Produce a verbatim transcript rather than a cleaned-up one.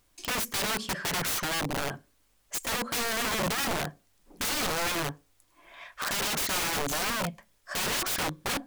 Для старухи хорошо было. Старуха его любила и жила. В хорошем оденет, хорошем